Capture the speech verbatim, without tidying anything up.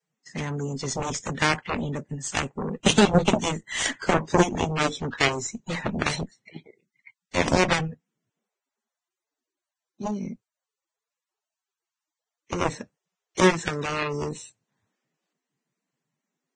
family and just meets the doctor and end up in the psych ward. It would just completely make him crazy. And even, yeah, it's, it's hilarious.